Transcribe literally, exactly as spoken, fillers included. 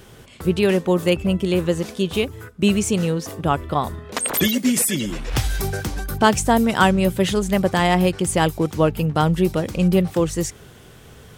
Video report देखने के लिए विजिट कीजिए B B C news dot com. B B C Pakistan में आर्मी ऑफिशियल्स ने बताया है कि सियालकोट वर्किंग बाउंड्री पर इंडियन फोर्सेस